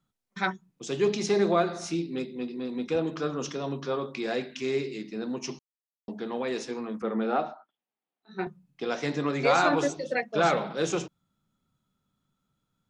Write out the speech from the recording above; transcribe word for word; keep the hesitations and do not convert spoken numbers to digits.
Ajá. O sea, yo quisiera igual, sí, me, me, me queda muy claro, nos queda muy claro que hay que eh, tener mucho, aunque no vaya a ser una enfermedad, ajá, que la gente no diga, eso ah, pues, claro, eso es